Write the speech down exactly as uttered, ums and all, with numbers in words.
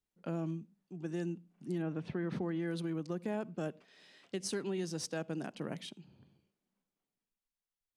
um, within, you know, the three or four years we would look at, but it certainly is a step in that direction.